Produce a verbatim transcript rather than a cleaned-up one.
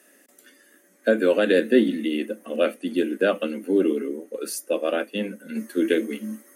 Ad uɣaleɣ d agellid ɣef tgelda n Bururu s teɣratin n tulawin.